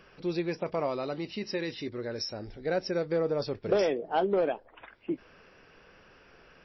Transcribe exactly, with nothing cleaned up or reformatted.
Tu usi questa parola, l'amicizia è reciproca, Alessandro. Grazie davvero della sorpresa. Bene, allora, sì.